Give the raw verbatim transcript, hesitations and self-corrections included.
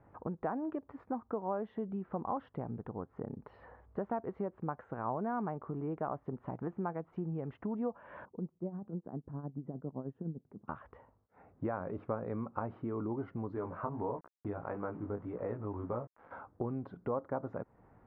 Und dann gibt es noch Geräusche, die vom Aussterben bedroht sind. Deshalb ist jetzt Max Rauner, mein Kollege aus dem Zeitwissen-Magazin, hier im Studio und der hat uns ein paar dieser Geräusche mitgebracht. Ja, ich war im Archäologischen Museum Hamburg, hier einmal über die Elbe rüber und dort gab es ein